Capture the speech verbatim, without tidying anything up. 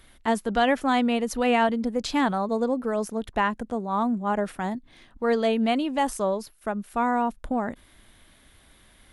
As the butterfly made its way out into the channel, the little girls looked back at the long waterfront, where lay many vessels from far-off port.